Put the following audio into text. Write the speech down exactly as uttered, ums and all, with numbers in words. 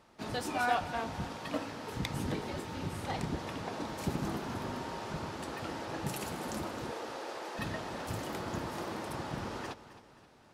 Så jag ska start now.